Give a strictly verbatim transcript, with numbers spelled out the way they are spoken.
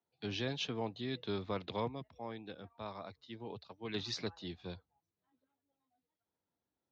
Eugène Chevandier de Valdrome prend une part active aux travaux législatifs.